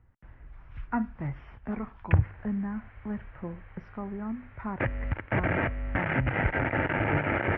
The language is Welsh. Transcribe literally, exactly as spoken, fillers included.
Ambell yr ogof yna, Lerpwl, ysgolion, parc, bar, band.